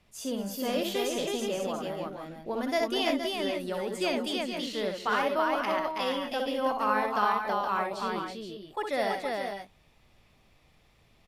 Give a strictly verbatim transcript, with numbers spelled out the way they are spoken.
请随时写信给我们，我们的电子邮件地址是 bible at a w r dot org， 或者